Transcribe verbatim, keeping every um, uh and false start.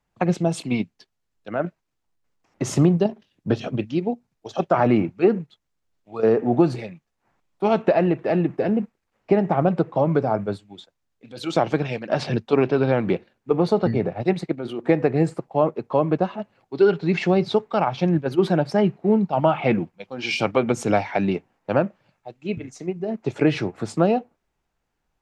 حاجه اسمها سميد. تمام. السميد ده بتح- بتجيبه وتحط عليه بيض و- وجوز هند. تقعد تقلب تقلب تقلب. كده انت عملت القوام بتاع البسبوسه. البسبوسه على فكره هي من اسهل الطرق اللي تقدر تعمل بيها. ببساطه مم. كده هتمسك البسبوسه كده، انت جهزت القوام القوام بتاعها، وتقدر تضيف شويه سكر عشان البسبوسه نفسها يكون طعمها حلو، ما يكونش الشربات بس اللي هيحليها. تمام. هتجيب السميد ده تفرشه في صينيه،